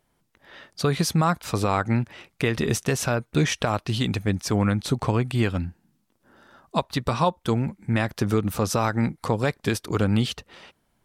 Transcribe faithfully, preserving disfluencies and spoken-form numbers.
Solches Marktversagen gelte es deshalb durch staatliche Interventionen zu korrigieren. Ob die Behauptung, Märkte würden versagen, korrekt ist oder nicht,